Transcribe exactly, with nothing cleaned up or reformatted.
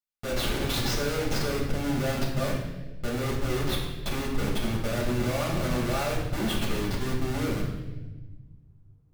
That's sixty-seven, state thing down up. The low page, two, two, five, and one, and a live boost case will be with.